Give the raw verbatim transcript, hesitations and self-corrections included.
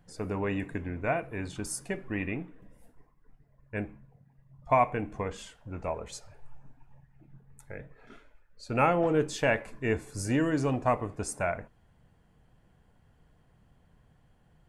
So the way you could do that is just skip reading and pop and push the dollar sign. Okay. So now I want to check if zero is on top of the stack.